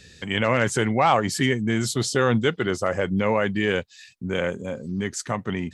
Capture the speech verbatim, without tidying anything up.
You know, and I said, wow, you see, this was serendipitous. I had no idea that uh, Nick's company